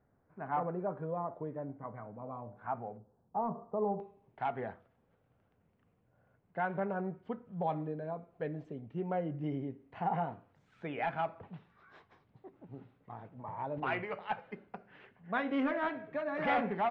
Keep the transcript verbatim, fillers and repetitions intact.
นะครับวันนี้ก็คือว่าคุยกันแผ่วๆเบาๆครับผมอ้าวสรุปครับเพียการพนันฟุตบอลเนี่ยนะครับเป็นสิ่งที่ไม่ดีถ้าเสียครับปากหมาแล้วไปดีกว่าไม่ดีเท่านั้นก็ได้ครับ